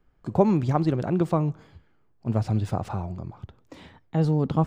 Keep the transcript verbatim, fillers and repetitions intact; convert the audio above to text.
gekommen? Wie haben Sie damit angefangen und was haben Sie für Erfahrungen gemacht? Also darauf